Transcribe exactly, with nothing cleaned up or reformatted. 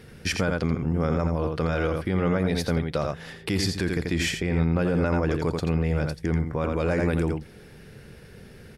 ismertem, nyilván nem hallottam erről a filmről, megnéztem itt a készítőket is, én nagyon nem vagyok otthon a német filmiparban, a legnagyobb